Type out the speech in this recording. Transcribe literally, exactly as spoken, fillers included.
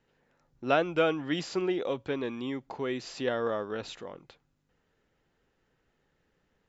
Landon recently opened a new Kueh Syara restaurant.